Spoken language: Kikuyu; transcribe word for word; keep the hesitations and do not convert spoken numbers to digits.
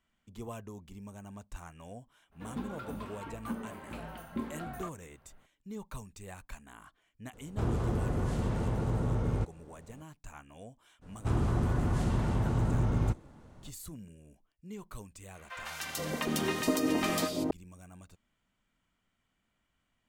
ingĩ wa andũ ngiri magana matano ma mĩrongo mũgwanja na ana. Eldoret nĩyo kaunti ya kana na ina mũingĩ wa mĩrongo mũgwanja na atano magana matano. Kisumu nĩyo kaunti ya gatano ngiri magana matano.